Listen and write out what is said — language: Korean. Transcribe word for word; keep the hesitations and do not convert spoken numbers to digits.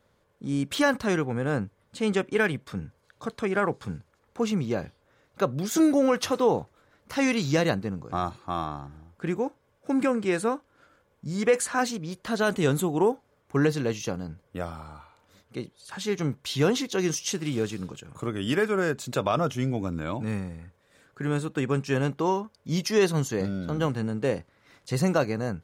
이 피안 타율을 보면은 체인지업 일 할 이 푼, 커터 일 할 오 푼, 포심 이 할. 그러니까 무슨 공을 쳐도 타율이 이 할이 안 되는 거예요. 아하. 그리고 홈 경기에서 이백사십이 타자한테 연속으로 볼넷을 내주지 않은. 야. 이게 사실 좀 비현실적인 수치들이 이어지는 거죠. 그러게 이래저래 진짜 만화 주인공 같네요. 네. 그러면서 또 이번 주에는 또 이주혜 선수에 음. 선정됐는데 제 생각에는